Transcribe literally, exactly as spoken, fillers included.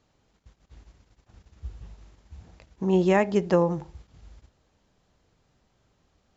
мияги дом